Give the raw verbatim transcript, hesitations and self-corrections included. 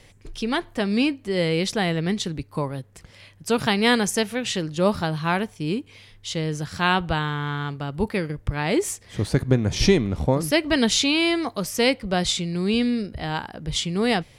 כמעט תמיד יש לה אלמנט של ביקורת. לצורך העניין, הספר של ג'וך אל-הרתי, שזכה בבוקר פרייס. שעוסק בנשים, נכון? עוסק בנשים, עוסק בשינויים, בשינוי